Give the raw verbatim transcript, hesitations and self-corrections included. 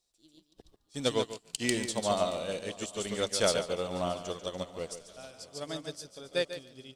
Sindaco, chi insomma è, è giusto ringraziare per una giornata come questa? Eh, sicuramente il settore tecnico, il diritto